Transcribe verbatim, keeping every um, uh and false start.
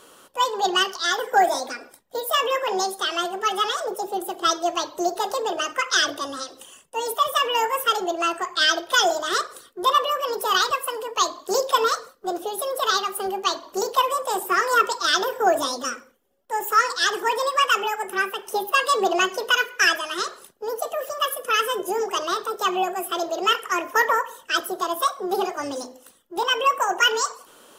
तो एक bill mark add हो जाएगा। फिर से आप लोगों को नेक्स्ट टाइमर के ऊपर जाना है, नीचे फिर से फ्लैग के ऊपर क्लिक करके बिल मार्क को ऐड करना है। तो इस तरह से आप लोगों को सारे बिल मार्क को ऐड कर लेना है। देन आप लोगों को नीचे राइट ऑप्शन के ऊपर क्लिक करना है, देन फिर से नीचे राइट ऑप्शन के ऊपर क्लिक कर दें तो सॉन्ग यहाँ पे ऐड हो जाएगा। तो सॉन्ग ऐड हो जाने के बाद आप लोगों को थोड़ा सा खींच करके बिल मार्क की तरफ आ जाना है, नीचे टू फिंगर से थोड़ा सा जूम करना है ताकि आप लोगों को सारे बिल मार्क और फोटो अच्छी तरह से देखने को मिले। देन आप लोगों को ऊपर में